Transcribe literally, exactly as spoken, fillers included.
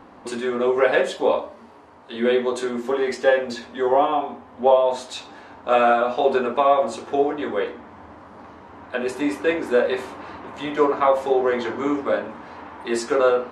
To do an overhead squat, are you able to fully extend your arm whilst uh, holding a bar and supporting your weight? And it's these things that if, if you don't have full range of movement, it's going to